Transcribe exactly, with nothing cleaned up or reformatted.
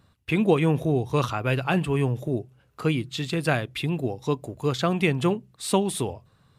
苹果用户和海外的安卓用户可以直接在苹果和谷歌商店中搜索